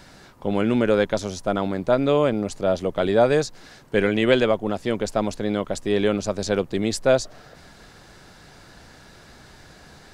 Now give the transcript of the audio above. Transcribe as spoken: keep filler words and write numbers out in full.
como el número de casos están aumentando en nuestras localidades, pero el nivel de vacunación que estamos teniendo en Castilla y León nos hace ser optimistas.